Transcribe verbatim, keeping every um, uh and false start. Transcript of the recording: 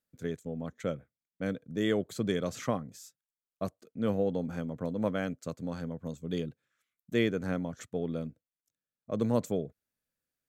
tre två matcher. Men det är också deras chans. Att nu har de hemmaplan. De har vänt så att de har hemmaplansfördel. Det är den här matchbollen. Ja, de har två.